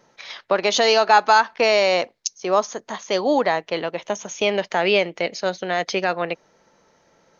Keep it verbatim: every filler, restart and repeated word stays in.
Porque yo digo, capaz que si vos estás segura que lo que estás haciendo está bien, te- sos una chica